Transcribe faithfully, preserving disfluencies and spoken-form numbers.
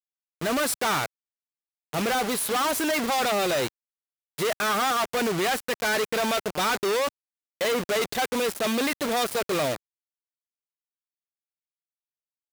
नमस्कार, हमरा विश्वास नहीं भ रहल है जे अहाँ अपन व्यस्त कार्यक्रमक बादो एहि बैठक में सम्मिलित भ सकलहुँ।